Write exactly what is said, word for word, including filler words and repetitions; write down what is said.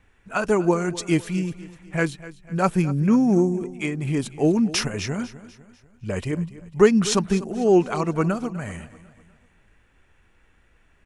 In other words, if he has nothing new in his own treasure, let him bring something old out of another man.